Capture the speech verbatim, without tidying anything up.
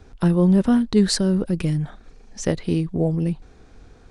"I will never do so again," said he warmly.